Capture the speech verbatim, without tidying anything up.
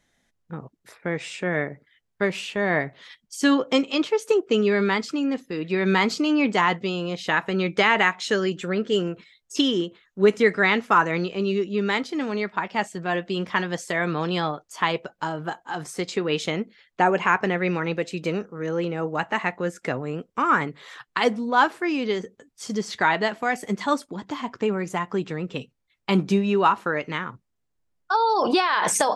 Oh, for sure. For sure. So an interesting thing, you were mentioning the food, you were mentioning your dad being a chef and your dad actually drinking tea with your grandfather. And you, and you, you mentioned in one of your podcasts about it being kind of a ceremonial type of, of situation that would happen every morning, but you didn't really know what the heck was going on. I'd love for you to, to describe that for us and tell us what the heck they were exactly drinking. And do you offer it now? Oh, yeah. So